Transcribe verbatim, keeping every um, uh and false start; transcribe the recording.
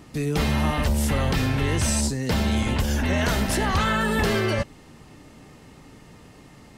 Feel hard from missing you, and I'm